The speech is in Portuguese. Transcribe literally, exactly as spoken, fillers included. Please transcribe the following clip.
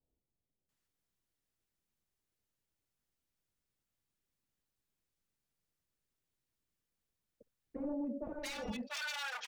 Tenho muita